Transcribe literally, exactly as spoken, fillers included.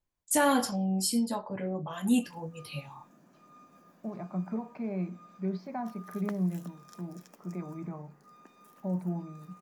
진짜 정신적으로 많이 도움이 돼요. 어 약간 그렇게 몇 시간씩 그리는데도 또 그게 오히려 더 도움이